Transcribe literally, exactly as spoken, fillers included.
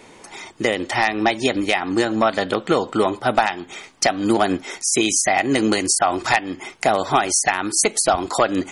เดินทางมาเยี่ยมยามเมืองมรดกโลกหลวงพระบางจำนวน สี่แสนหนึ่งหมื่นสองพันเก้าร้อยสามสิบสอง คน